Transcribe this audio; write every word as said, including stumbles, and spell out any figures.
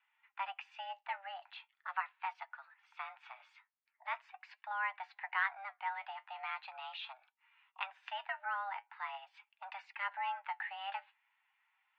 that exceed the reach of our physical senses. Let's explore this forgotten ability of the imagination and see the role it plays in discovering the creative